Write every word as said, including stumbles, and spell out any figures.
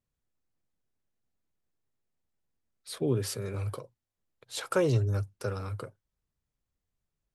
そうですよね。なんか、社会人になったらなんか、